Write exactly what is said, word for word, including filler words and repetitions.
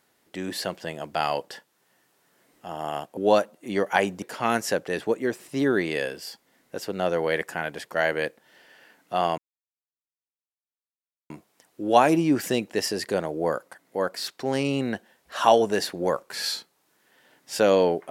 do something about uh, what your idea concept is, what your theory is. That's another way to kind of describe it. Um, why do you think this is going to work? Or explain how this works. So